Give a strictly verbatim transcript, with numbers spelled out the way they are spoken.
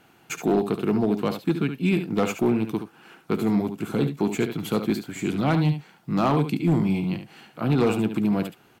школ, которые могут воспитывать, и дошкольников, которые могут приходить, получать там соответствующие знания, навыки и умения. Они должны понимать,